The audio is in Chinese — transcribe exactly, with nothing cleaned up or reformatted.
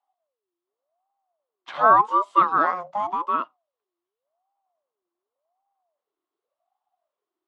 超级喜欢，对对对。